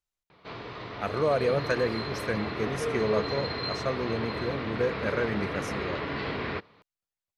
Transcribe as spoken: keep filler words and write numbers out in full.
Arloari abantailak ikusten genizkiolako azaldu genituen gure errebindikazioak.